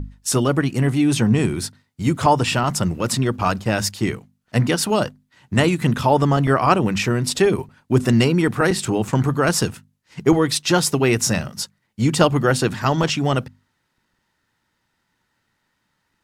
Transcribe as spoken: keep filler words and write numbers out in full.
Celebrity interviews or news, you call the shots on what's in your podcast queue. And guess what? Now you can call them on your auto insurance too with the Name Your Price tool from Progressive. It works just the way it sounds. You tell Progressive how much you want to pay.